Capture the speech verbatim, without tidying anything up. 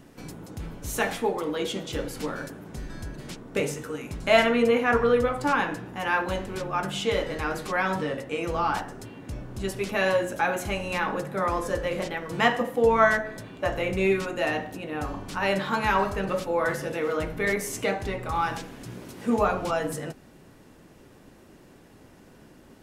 sexual relationships were, basically. And I mean, they had a really rough time, and I went through a lot of shit, and I was grounded a lot. Just because I was hanging out with girls that they had never met before, that they knew that, you know, I had hung out with them before, so they were like very skeptic on who I was and